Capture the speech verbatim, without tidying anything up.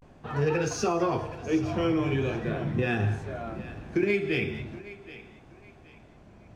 They're going to start off. They turn on you like that. Yeah. Good evening.